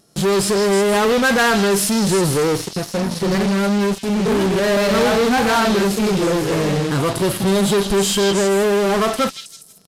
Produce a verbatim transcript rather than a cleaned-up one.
José, oui madame, merci José, c'est ta femme, c'est madame, merci José, oui madame, merci José. À votre front je toucherai, à votre